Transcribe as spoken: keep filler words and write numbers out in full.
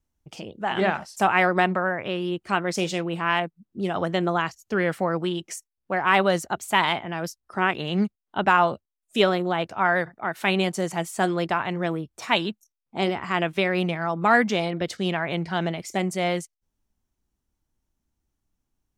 them. Yes. So I remember a conversation we had, you know, within the last three or four weeks where I was upset and I was crying about feeling like our, our finances had suddenly gotten really tight and it had a very narrow margin between our income and expenses.